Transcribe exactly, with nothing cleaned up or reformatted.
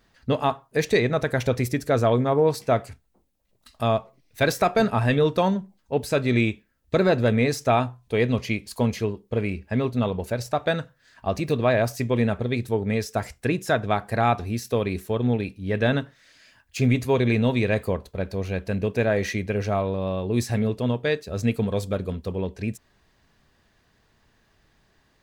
No a ešte jedna taká štatistická zaujímavosť, tak uh, Verstappen a Hamilton obsadili prvé dve miesta, to jedno, či skončil prvý Hamilton alebo Verstappen, ale títo dvaja jazdci boli na prvých dvoch miestach tridsaťdva krát v histórii Formuly jeden, čím vytvorili nový rekord, pretože ten doterajší držal Lewis Hamilton opäť a s Nickom Rosbergom to bolo tridsať.